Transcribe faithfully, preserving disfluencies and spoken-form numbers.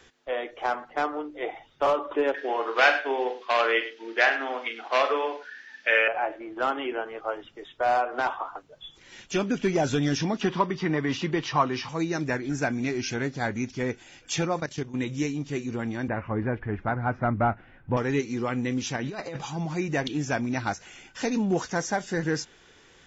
کم کم اون احساس غربت و خارج بودن و اینها رو عزیزان ایرانی خارج کشور نخواهند داشت. جناب دکتر یزدانیان، شما کتابی که نوشتی به چالش‌هایی هم در این زمینه اشاره کردید که چرا و چگونگی این که ایرانیان در خارج از کشور هستن و وارد ایران نمیشن یا ابهام‌هایی در این زمینه هست. خیلی مختصر فهرست